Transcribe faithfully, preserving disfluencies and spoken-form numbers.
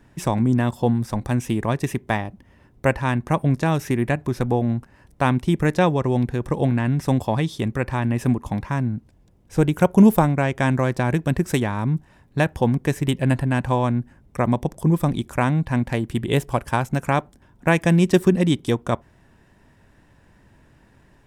สองมีนาคมสองพันสี่ร้อยเจ็ดสิบแปดประทานพระองค์เจ้าสิริดัตถ์บุษบงตามที่พระเจ้าวรวงศ์เธอพระองค์นั้นทรงขอให้เขียนประทานในสมุดของท่านสวัสดีครับคุณผู้ฟังรายการรอยจารึกบันทึกสยามและผมกฤษดิษฐ์อนันทนาธรกลับมาพบคุณผู้ฟังอีกครั้งทางไทย พี บี เอส Podcast นะครับรายการนี้จะฟื้นอดีตเกี่ยวกับ